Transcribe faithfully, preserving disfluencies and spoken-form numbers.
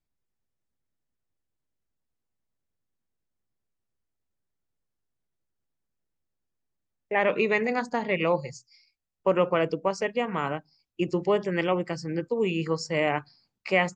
Claro, y venden hasta relojes, por lo cual tú puedes hacer llamadas y tú puedes tener la ubicación de tu hijo, o sea, que